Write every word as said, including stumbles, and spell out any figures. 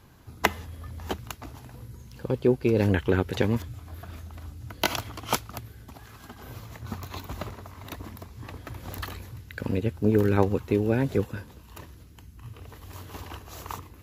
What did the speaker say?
Có chú kia đang đặt lợp ở trong đó. Con này chắc cũng vô lâu rồi, tiêu quá chuột à.